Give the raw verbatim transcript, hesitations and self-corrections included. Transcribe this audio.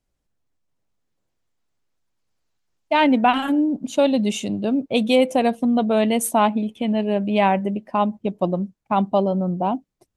Yani ben şöyle düşündüm. Ege tarafında böyle sahil kenarı bir yerde bir kamp yapalım, kamp alanında.